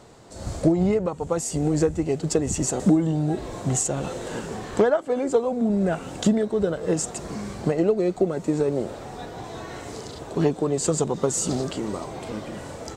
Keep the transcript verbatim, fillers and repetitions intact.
Koyeba papa Simon Zate qui est tout ça les six bolingo misala. Président Félix azo bunda qui me côté na est. Mais il a comme tes amis. Reconnaissance à papa Simon Kimba.